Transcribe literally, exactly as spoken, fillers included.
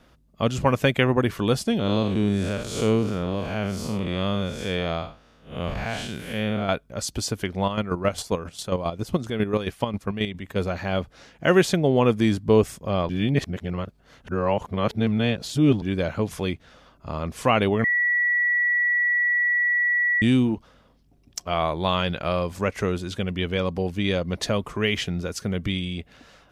I just want to thank everybody for listening. And a specific line or wrestler. So uh, this one's going to be really fun for me because I have every single one of these both. Uh, do that hopefully uh, on Friday. We're going to do uh, line of retros is going to be available via Mattel Creations. That's going to be